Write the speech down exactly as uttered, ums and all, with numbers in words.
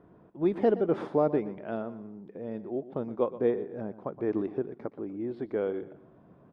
We've had a bit of flooding, um, and Auckland got ba- uh, quite badly hit a couple of years ago.